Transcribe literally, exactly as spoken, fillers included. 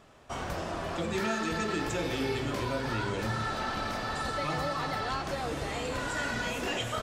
咁點咧？你跟住之後你要點樣俾翻你佢咧？我哋好玩人啦，所以我仔。